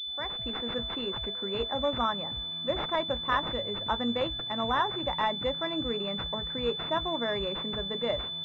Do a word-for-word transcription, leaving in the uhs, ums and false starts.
Fresh pieces of cheese to create a lasagna. This type of pasta is oven-baked and allows you to add different ingredients or create several variations of the dish.